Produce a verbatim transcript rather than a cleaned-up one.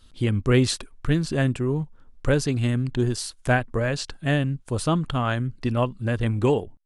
He embraced Prince Andrew, pressing him to his fat breast, and for some time did not let him go.